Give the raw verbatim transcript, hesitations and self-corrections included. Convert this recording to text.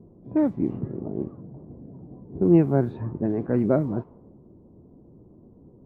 trafił. No i w sumie w Warszawie tam jakaś baba